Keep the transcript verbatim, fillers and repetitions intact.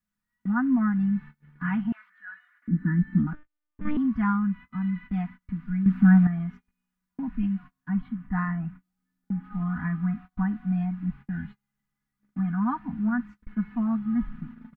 One morning, I had just, as I thought, lain down on the deck to breathe my last, hoping I should die before I went quite mad with thirst, when all at once the fog lifted,